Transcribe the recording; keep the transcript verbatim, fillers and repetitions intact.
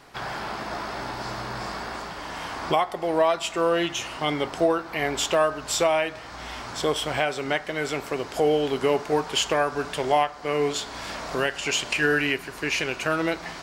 Lockable rod storage on the port and starboard side. This also has a mechanism for the pole to go port to starboard to lock those for extra security if you're fishing a tournament.